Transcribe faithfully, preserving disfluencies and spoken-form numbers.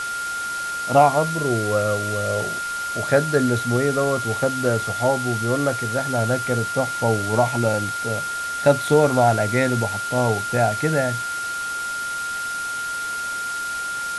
راح عمرو و... و... وخد اللي اسمه ايه دوت، وخد صحابه. بيقول لك الرحله هناك كانت تحفه، وراح ل... خد صور مع الاجانب وحطها وبتاع كده يعني.